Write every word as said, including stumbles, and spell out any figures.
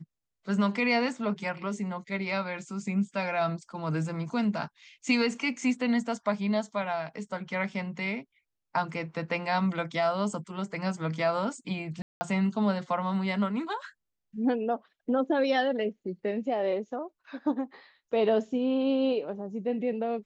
pues no quería desbloquearlos y no quería ver sus Instagrams como desde mi cuenta. Si ves que existen estas páginas para stalkear a gente, aunque te tengan bloqueados o tú los tengas bloqueados y lo hacen como de forma muy anónima. No, no sabía de la existencia de eso, pero sí, o sea, sí te entiendo